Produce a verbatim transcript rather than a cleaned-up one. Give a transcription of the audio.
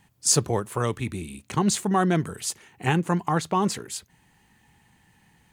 Support for O P B comes from our members and from our sponsors.